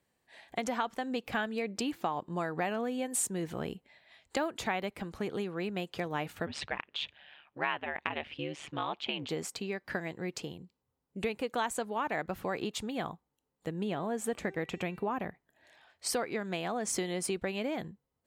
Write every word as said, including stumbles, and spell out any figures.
and to help them become your default more readily and smoothly. Don't try to completely remake your life from scratch. Rather, add a few small changes to your current routine. Drink a glass of water before each meal. The meal is the trigger to drink water. Sort your mail as soon as you bring it in.